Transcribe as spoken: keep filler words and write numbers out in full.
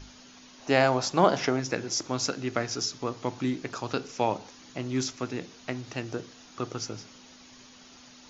There was no assurance that the sponsored devices were properly accounted for and used for their intended purposes.